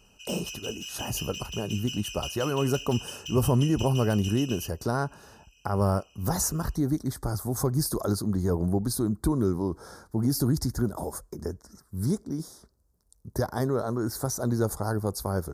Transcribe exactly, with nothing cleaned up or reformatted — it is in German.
echt überlegt, scheiße, was macht mir eigentlich wirklich Spaß? Ich habe immer gesagt, komm, über Familie brauchen wir gar nicht reden, ist ja klar. Aber was macht dir wirklich Spaß? Wo vergisst du alles um dich herum? Wo bist du im Tunnel? Wo, wo gehst du richtig drin auf? Ey, das wirklich, der eine oder andere ist fast an dieser Frage verzweifelt.